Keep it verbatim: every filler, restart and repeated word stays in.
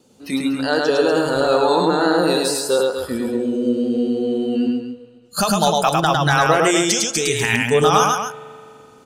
Không một cộng đồng nào ra đi trước kỳ hạn của nó.